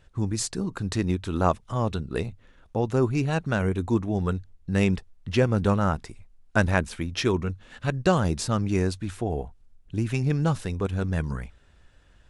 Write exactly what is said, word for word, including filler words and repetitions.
whom he still continued to love ardently, although he had married a good woman named Gemma Donati, and had three children, had died some years before, leaving him nothing but her memory.